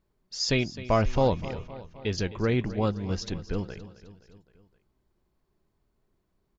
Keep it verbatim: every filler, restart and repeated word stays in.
Saint Bartholomew is a Grade One listed building.